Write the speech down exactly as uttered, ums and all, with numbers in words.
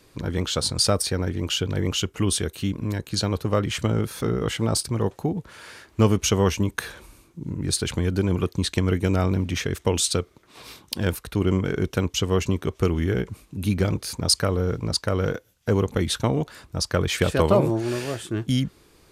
największa sensacja, największy, największy plus, jaki, jaki zanotowaliśmy w osiemnastym roku. Nowy przewoźnik. Jesteśmy jedynym lotniskiem regionalnym dzisiaj w Polsce, w którym ten przewoźnik operuje. Gigant na skalę, na skalę europejską, na skalę światową. Światową, no właśnie. I